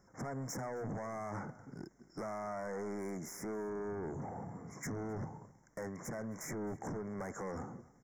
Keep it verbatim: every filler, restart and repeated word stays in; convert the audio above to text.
范超华来修朱 and Chan Chu Kun Michael